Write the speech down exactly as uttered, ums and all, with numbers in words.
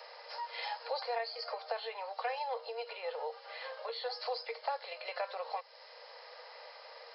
После российского вторжения в Украину эмигрировал. Большинство спектаклей, для которых он